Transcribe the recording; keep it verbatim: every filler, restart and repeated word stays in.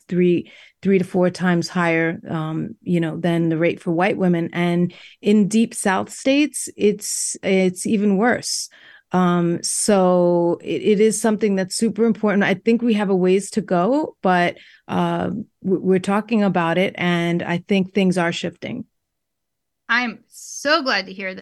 three, three to four times higher, um, you know, than the rate for white women. And in deep South states, it's it's even worse. Um, so it, it is something that's super important. I think we have a ways to go, but uh, we're talking about it, and I think things are shifting. I'm so glad to hear that.